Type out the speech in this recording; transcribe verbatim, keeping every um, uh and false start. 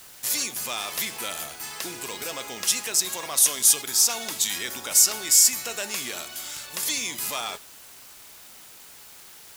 Viva a Vida! Um programa com dicas e informações sobre saúde, educação e cidadania. Viva!